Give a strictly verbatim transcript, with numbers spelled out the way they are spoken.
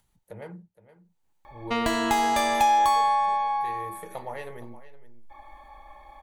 تمام تمام. و فئة معينة من